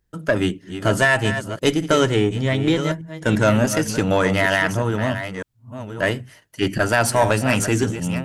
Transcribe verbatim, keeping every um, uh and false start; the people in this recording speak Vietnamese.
Tại vì thật ra thì editor thì như anh biết nhé, thường thường nó sẽ chỉ ngồi ở nhà làm thôi đúng không? Đấy, thì thật ra so với ngành xây dựng